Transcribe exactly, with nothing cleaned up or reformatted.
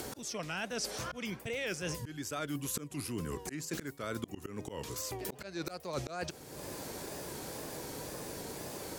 impulsionadas por empresas. Belisário dos Santos Júnior, ex-secretário do governo Covas. O candidato Haddad